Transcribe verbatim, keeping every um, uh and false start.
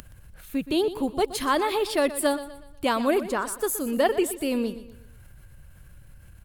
Fitting खूपच छान आहे शर्टचं. त्यामुळे जास्त सुंदर दिसतेय मी.